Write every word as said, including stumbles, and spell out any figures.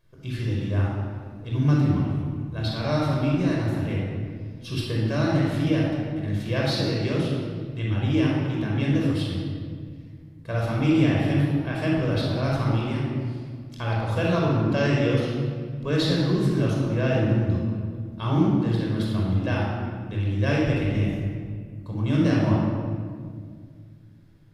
y fidelidad en un matrimonio. La Sagrada Familia de Nazaret, sustentada en el fiat, en el fiarse de Dios, de María y también de José. Cada familia, ejemplo de la Sagrada Familia, al acoger la voluntad de Dios, puede ser luz en la oscuridad del mundo, aún desde nuestra humildad, debilidad y pequeñez, comunión de amor.